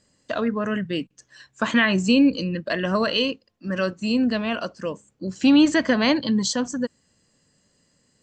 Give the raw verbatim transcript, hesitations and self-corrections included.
قوي بره البيت. فاحنا عايزين ان نبقى اللي هو ايه، مراضيين جميع الاطراف. وفي ميزه كمان ان الشمس